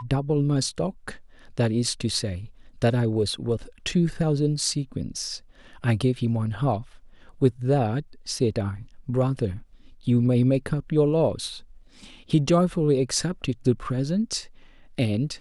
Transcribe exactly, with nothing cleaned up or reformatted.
double my stock, that is to say, that I was worth two thousand sequins. I gave him one half. With that, said I, brother, you may make up your loss. He joyfully accepted the present, and,